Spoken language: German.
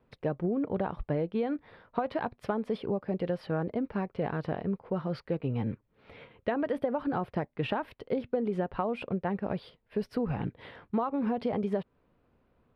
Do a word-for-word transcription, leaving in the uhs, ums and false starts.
Gabun oder auch Belgien. Heute ab zwanzig Uhr könnt ihr das hören im Parktheater im Kurhaus Göggingen. Damit ist der Wochenauftakt geschafft. Ich bin Lisa Pausch und danke euch fürs Zuhören. Morgen hört ihr an dieser